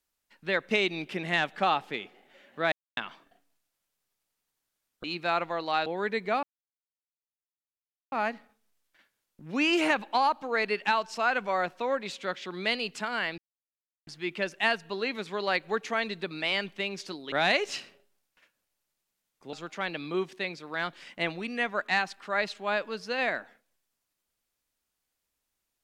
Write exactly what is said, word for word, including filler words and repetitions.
There, Peyton can have coffee right now. Leave out of our lives. Glory to God. God. We have operated outside of our authority structure many times because as believers, we're like, we're trying to demand things to leave, right? We're trying to move things around, and we never asked Christ why it was there.